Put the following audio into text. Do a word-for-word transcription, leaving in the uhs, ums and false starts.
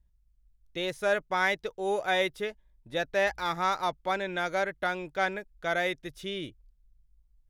तेसर पाँति ओ अछि जतय अहाँ अपन नगर टङ्कण करैत छी।